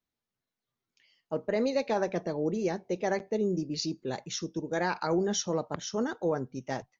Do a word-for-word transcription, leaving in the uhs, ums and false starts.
El premi de cada categoria té caràcter indivisible i s'atorgarà a una sola persona o entitat.